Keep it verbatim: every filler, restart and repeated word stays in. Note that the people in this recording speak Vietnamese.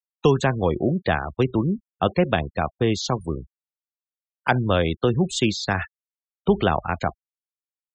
tôi ra ngồi uống trà với Tuấn ở cái bàn cà phê sau vườn. Anh mời tôi hút shisha, thuốc lào Ả Rập.